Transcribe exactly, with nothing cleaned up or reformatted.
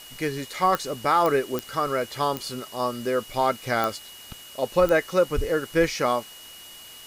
because he talks about it with Conrad Thompson on their podcast. I'll play that clip with Eric Bischoff